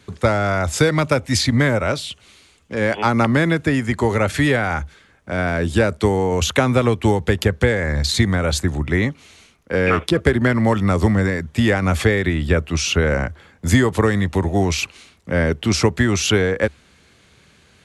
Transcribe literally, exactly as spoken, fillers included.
τα θέματα της ημέρας. Ε, mm. Αναμένεται η δικογραφία ε, για το σκάνδαλο του ΟΠΕΚΕΠΕ σήμερα στη Βουλή ε, mm. και περιμένουμε όλοι να δούμε τι αναφέρει για τους ε, δύο πρώην υπουργούς ε, τους οποίους... Ε,